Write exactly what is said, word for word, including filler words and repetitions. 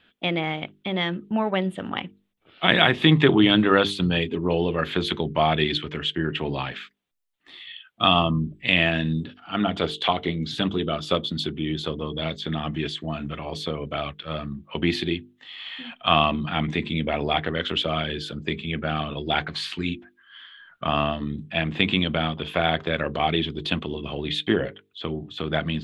in a in a more winsome way? I, I think that we underestimate the role of our physical bodies with our spiritual life. Um, and I'm not just talking simply about substance abuse, although that's an obvious one, but also about um, obesity. Um, I'm thinking about a lack of exercise. I'm thinking about a lack of sleep. Um, I'm thinking about the fact that our bodies are the temple of the Holy Spirit. So, so that means